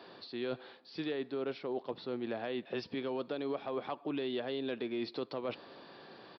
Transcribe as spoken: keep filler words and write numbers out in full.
siyo sidii ay doorasho u qabsoomi lahayd xisbiga wadani waxa uu xaq u leeyahay in la dhageysto tabash